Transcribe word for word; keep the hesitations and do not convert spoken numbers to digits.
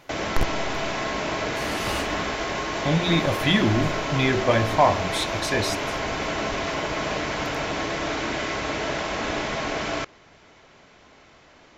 Only a few nearby farms exist.